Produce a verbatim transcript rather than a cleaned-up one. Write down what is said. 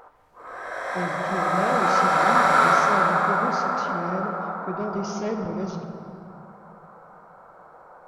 Elle tourna aussi bien dans des scènes homosexuelles que dans des scènes lesbiennes.